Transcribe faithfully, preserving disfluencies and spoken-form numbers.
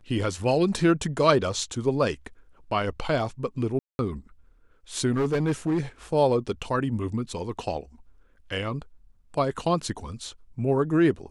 He has volunteered to guide us to the lake by a path but little known, sooner than if we followed the tardy movements of the column, and, by consequence, more agreeably.